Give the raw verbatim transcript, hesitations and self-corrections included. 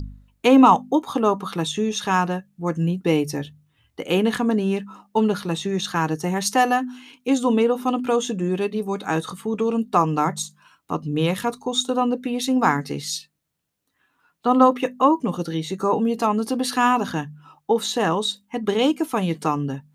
Eenmaal opgelopen glazuurschade wordt niet beter. De enige manier om de glazuurschade te herstellen is door middel van een procedure die wordt uitgevoerd door een tandarts, wat meer gaat kosten dan de piercing waard is. Dan loop je ook nog het risico om je tanden te beschadigen of zelfs het breken van je tanden,